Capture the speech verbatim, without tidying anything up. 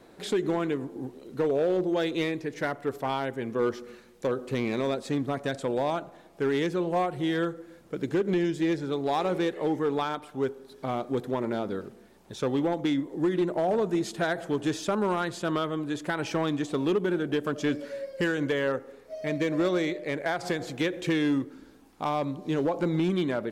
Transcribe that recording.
Actually going to go all the way into chapter five and verse thirteen. I know that seems like that's a lot. There is a lot here, but the good news is, is a lot of it overlaps with uh, with one another. And so we won't be reading all of these texts. We'll just summarize some of them, just kind of showing just a little bit of the differences here and there, and then really, in essence, get to um, you know what the meaning of it